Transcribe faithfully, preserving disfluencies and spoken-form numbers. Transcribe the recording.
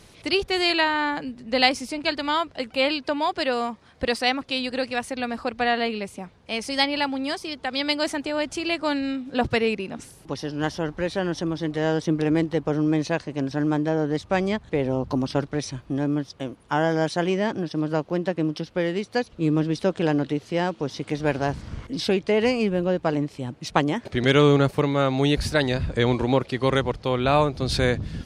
Triste de la de la decisión que él tomado, que él tomó, pero pero sabemos que yo creo que va a ser lo mejor para la iglesia. Eh, soy Daniela Muñoz y también vengo de Santiago de Chile con los peregrinos. Pues es una sorpresa, nos hemos enterado simplemente por un mensaje que nos han mandado de España, pero como sorpresa. No hemos, eh, ahora a la salida nos hemos dado cuenta que hay muchos periodistas y hemos visto que la noticia pues sí que es verdad. Soy Tere y vengo de Palencia, España. Primero, de una forma muy extraña, es un rumor que corre por todos lados, entonces